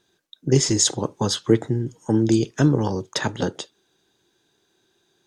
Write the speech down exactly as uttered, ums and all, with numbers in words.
This is what was written on the emerald tablet.